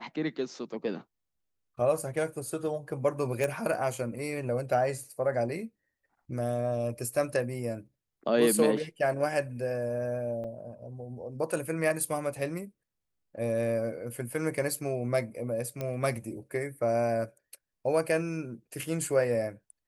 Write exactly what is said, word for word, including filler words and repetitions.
احكي لي قصته كده. خلاص هحكي لك قصته، ممكن برضو بغير حرق عشان ايه لو انت عايز تتفرج عليه ما تستمتع بيه يعني. طيب بص، هو ماشي. بيحكي عن واحد آه، م- بطل الفيلم يعني اسمه احمد حلمي. آه، في الفيلم كان اسمه مج... اسمه مجدي. اوكي، فهو كان تخين شوية يعني.